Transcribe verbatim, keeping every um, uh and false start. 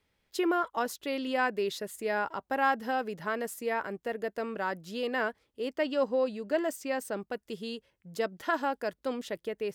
पश्चिम Australia देशस्य अपराध विधानस्य अन्तर्गतं राज्येन एतयोः युगलस्य सम्पत्तिः जब्धः कर्तुं शक्यते स्म।